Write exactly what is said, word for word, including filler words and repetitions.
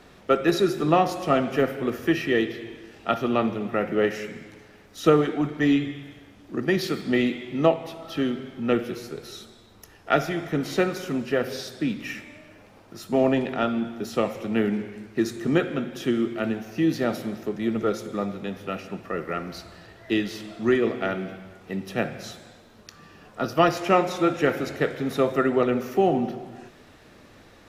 But this is the last time Jeff will officiate at a London graduation, so it would be remiss of me not to notice this. As you can sense from Jeff's speech this morning and this afternoon, his commitment to and enthusiasm for the University of London international programmes is real and intense. As Vice-Chancellor, Jeff has kept himself very well informed